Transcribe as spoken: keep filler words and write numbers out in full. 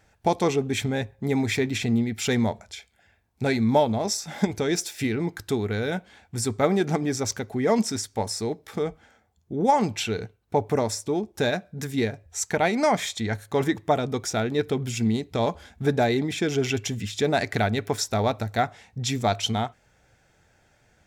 po to, żebyśmy nie musieli się nimi przejmować. No i Monos to jest film, który w zupełnie dla mnie zaskakujący sposób łączy po prostu te dwie skrajności. Jakkolwiek paradoksalnie to brzmi, to wydaje mi się, że rzeczywiście na ekranie powstała taka dziwaczna